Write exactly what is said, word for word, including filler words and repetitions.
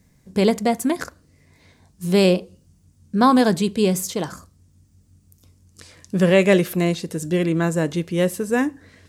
מטפלת בעצמך? ומה אומר ה-ג'י פי אס שלך? ורגע לפני שתסביר לי מה זה ה-ג'י פי אס הזה,